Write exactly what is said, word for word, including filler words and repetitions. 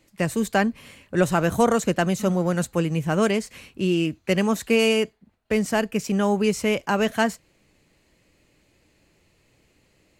te asustan, los abejorros, que también son muy buenos polinizadores, y tenemos que pensar que si no hubiese abejas,